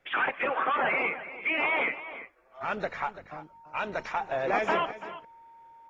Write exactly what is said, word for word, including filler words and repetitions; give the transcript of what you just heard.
مش عارف ايه وخرا ايه، في ايه؟ عندك حق، عندك حق. لازم